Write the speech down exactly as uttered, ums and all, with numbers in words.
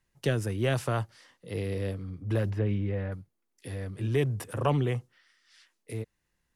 زي يافا، بلاد زي الليد الرملة،